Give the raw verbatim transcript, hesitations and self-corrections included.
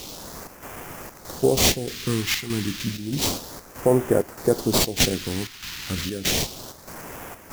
trois cent un chemin des Pibouls, trente-quatre, quatre cent cinquante à Biache.